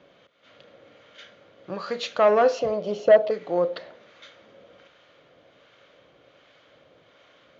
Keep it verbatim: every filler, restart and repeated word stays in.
Махачкала, семидесятый год.